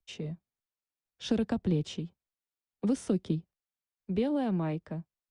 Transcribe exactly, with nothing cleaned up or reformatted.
широкоплечий, высокий, белая майка.